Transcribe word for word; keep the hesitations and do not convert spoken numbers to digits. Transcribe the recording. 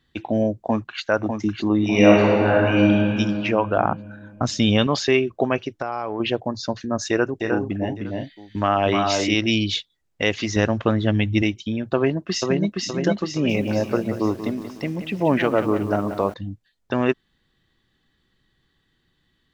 com conquistado o título e a oportunidade de jogar. Assim, eu não sei como é que tá hoje a condição financeira do clube, né? Mas se eles é, fizeram um planejamento direitinho, talvez não precise, talvez nem precise de tanto dinheiro, né? Por exemplo, tem, tem muitos bons jogadores lá no Tottenham. Então,